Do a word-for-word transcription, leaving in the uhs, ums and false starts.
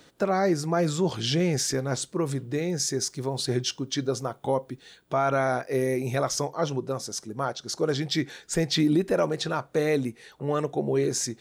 traz mais urgência nas providências que vão ser discutidas na COP para, é, em relação às mudanças climáticas. Quando a gente sente literalmente na pele um ano como esse,